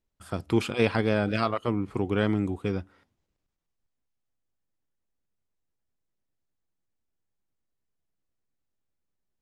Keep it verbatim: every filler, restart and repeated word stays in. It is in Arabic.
خدتوش اي حاجة ليها علاقة بالبروجرامينج وكده؟